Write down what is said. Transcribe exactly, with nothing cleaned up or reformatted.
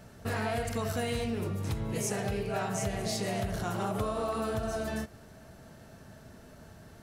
את כוחנו לסביב ברזל של חרבות